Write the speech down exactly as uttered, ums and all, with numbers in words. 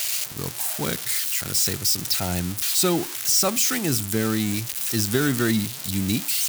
real quick, trying to save us some time. So substring is very is very very unique